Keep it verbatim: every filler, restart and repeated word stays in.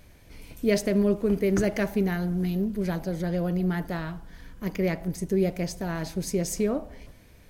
I estem molt contents de que finalment vosaltres us hagueu animat a, a crear, a constituir aquesta associació.